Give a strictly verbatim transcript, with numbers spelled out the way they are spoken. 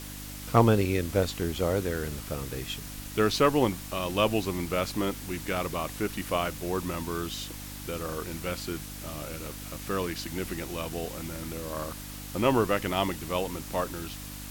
How many investors are there in the foundation? There are several in, uh, levels of investment. We've got about fifty-five board members that are invested uh, at a, a fairly significant level, and then there are a number of economic development partners